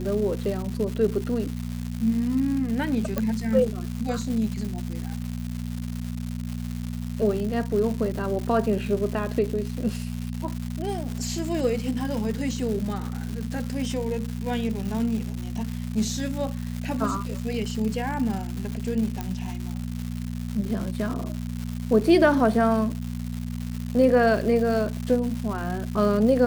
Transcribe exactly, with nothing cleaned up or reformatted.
得我这样做对不对？嗯，那你觉得他这样做，如果是你，你怎么回答？我应该不用回答，我抱紧师傅大腿就行。哦，那师傅有一天他总会退休嘛，他退休了，万一轮到你了呢？他你师傅他不是有时候也休假吗？啊、那不就你当差吗？你想想，我记得好像那个那个甄嬛，呃，那个